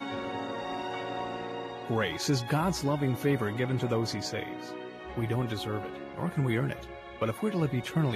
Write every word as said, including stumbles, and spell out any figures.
Grace is God's loving favor given to those He saves. We don't deserve it, nor can we earn it. But if we're to live eternally